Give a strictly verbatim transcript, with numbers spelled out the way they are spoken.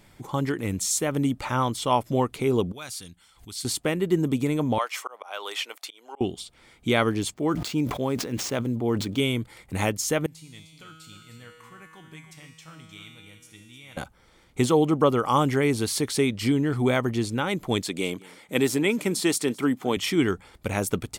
two hundred seventy pound sophomore Caleb Wesson was suspended in the beginning of March for a violation of team rules. He averages fourteen points and seven boards a game and had seventeen and thirteen in their critical Big Ten tourney game against Indiana. His older brother Andre is a six foot eight junior who averages nine points a game and is an inconsistent three-point shooter but has the potential